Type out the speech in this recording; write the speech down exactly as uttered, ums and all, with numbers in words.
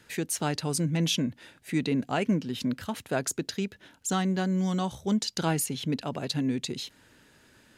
für zweitausend Menschen. Für den eigentlichen Kraftwerksbetrieb seien dann nur noch rund dreißig Mitarbeiter nötig.